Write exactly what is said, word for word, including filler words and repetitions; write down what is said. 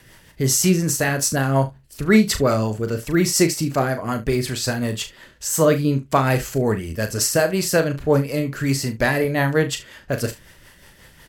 His season stats now, three twelve with a three sixty-five on base percentage, slugging five forty. That's a seventy-seven point increase in batting average. That's a